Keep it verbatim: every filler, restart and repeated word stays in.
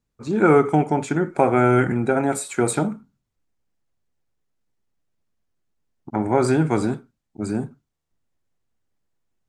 Dis euh, qu'on continue par euh, une dernière situation. Vas-y, vas-y, vas-y.